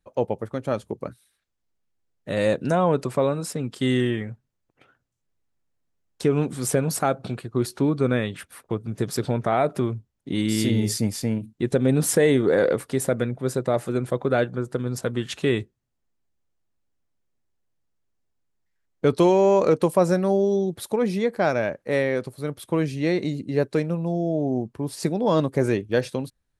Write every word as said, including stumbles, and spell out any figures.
Opa, pode continuar, desculpa. É, não, eu tô falando assim que, que eu não- você não sabe com o que que eu estudo, né? A gente ficou um tempo sem contato Sim, e, sim, sim. e também não sei. é, Eu fiquei sabendo que você tava fazendo faculdade, mas eu também não sabia de quê. Eu tô, eu tô fazendo psicologia, cara. É, eu tô fazendo psicologia e, e já tô indo no, pro segundo ano, quer dizer, já estou no